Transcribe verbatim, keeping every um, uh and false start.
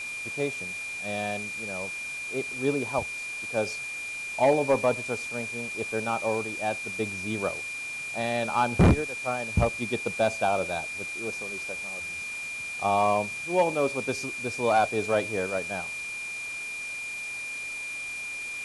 vacation, and you know, it really helps because all of our budgets are shrinking if they're not already at the big zero. And I'm here to try and help you get the best out of that with, with some of these technologies. Um, who all knows what this, this little app is right here, right now?